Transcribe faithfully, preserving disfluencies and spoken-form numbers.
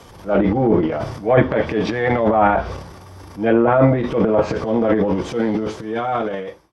la Liguria, vuoi perché Genova nell'ambito della seconda rivoluzione industriale